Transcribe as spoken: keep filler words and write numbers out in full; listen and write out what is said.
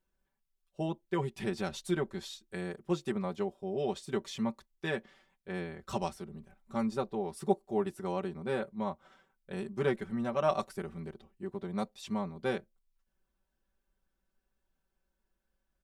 放っておいて、じゃあ出力し、えー、ポジティブな情報を出力しまくって、えー、カバーするみたいな感じだとすごく効率が悪いので、まあえー、ブレーキを踏みながらアクセルを踏んでるということになってしまうので、